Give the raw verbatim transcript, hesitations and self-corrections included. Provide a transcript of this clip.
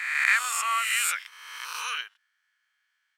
Amazon Music.